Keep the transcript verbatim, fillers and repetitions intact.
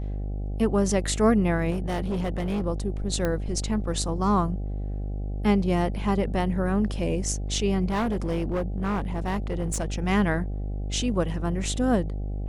It was extraordinary that he had been able to preserve his temper so long, and yet, had it been her own case, she undoubtedly would not have acted in such a manner. She would have understood.